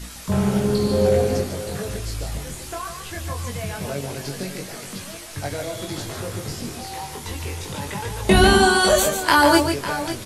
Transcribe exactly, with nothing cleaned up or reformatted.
I wanted to make perfect stuff. Well, I wanted to think about it. I got offered these perfect seats. Truth, I would